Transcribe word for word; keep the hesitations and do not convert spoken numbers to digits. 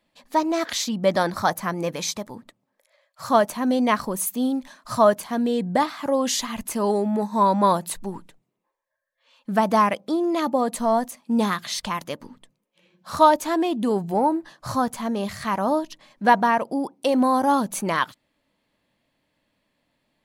و نقشی بدان خاتم نوشته بود. خاتم نخستین خاتم بحر و شرط و مهامات بود و در این نباتات نقش کرده بود. خاتم دوم خاتم خراج و بر او امارات نقش